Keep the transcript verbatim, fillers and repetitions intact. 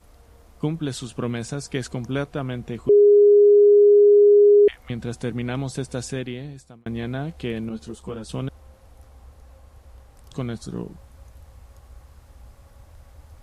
Cumple sus promesas, que es completamente justo. Mientras terminamos esta serie esta mañana, que en nuestros corazones, con nuestro